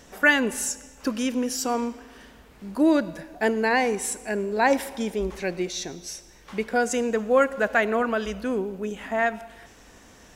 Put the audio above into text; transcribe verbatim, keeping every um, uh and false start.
friends to give me some good and nice and life-giving traditions. Because in the work that I normally do, we have